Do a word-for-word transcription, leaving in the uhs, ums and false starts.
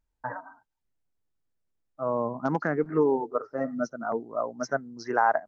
اه انا ممكن اجيب له برفان مثلا او او مثلا مزيل عرق